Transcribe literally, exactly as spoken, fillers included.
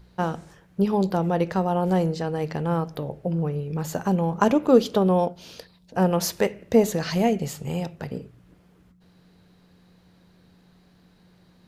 日本とあまり変わらないんじゃないかなと思います。あの、歩く人の、あのスペ、ペースが速いですね、やっぱり。